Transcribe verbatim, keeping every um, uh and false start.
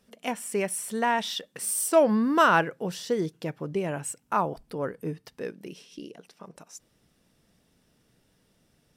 se slash sommar och kika på deras outdoor-utbud. Det är helt fantastiskt.